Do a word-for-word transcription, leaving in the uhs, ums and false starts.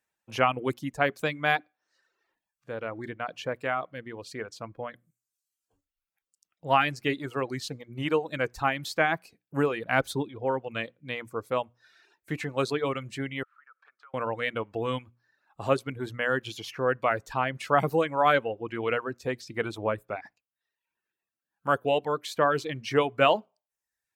John Wicky type thing, Matt, that uh, we did not check out. Maybe we'll see it at some point. Lionsgate is releasing A Needle in a Time Stack. Really an absolutely horrible na- name for a film. Featuring Leslie Odom Junior, Freida Pinto, and Orlando Bloom. A husband whose marriage is destroyed by a time-traveling rival will do whatever it takes to get his wife back. Mark Wahlberg stars in Joe Bell.